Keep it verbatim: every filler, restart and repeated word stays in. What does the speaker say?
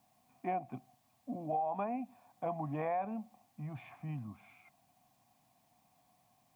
entre o homem, a mulher e os filhos.